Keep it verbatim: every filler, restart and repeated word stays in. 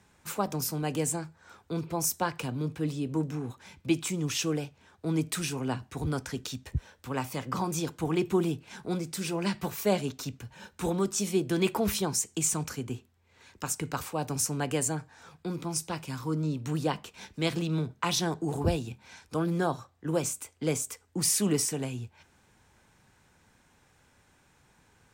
Parfois, dans son magasin, on ne pense pas qu'à Montpellier, Beaubourg, Béthune ou Cholet, on est toujours là pour notre équipe, pour la faire grandir, pour l'épauler. On est toujours là pour faire équipe, pour motiver, donner confiance et s'entraider. Parce que parfois, dans son magasin, on ne pense pas qu'à Rosny, Bouillac, Merlimont, Agen ou Rueil, dans le nord, l'ouest, l'est ou sous le soleil.